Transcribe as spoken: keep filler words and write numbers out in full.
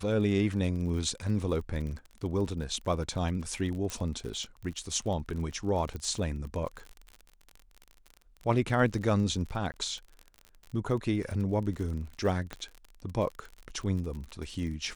Early evening was enveloping the wilderness by the time the three wolf hunters reached the swamp in which Rod had slain the buck. While he carried the guns in packs, Mukoki and Wabigoon dragged the buck between them to the huge